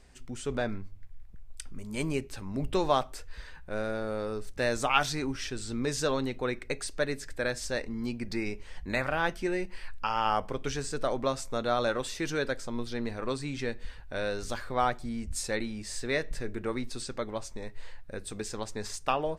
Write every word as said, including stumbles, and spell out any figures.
způsobem měnit, mutovat. V té záři už zmizelo několik expedic, které se nikdy nevrátily, a protože se ta oblast nadále rozšiřuje, tak samozřejmě hrozí, že zachvátí celý svět. Kdo ví, co se pak vlastně, co by se vlastně stalo.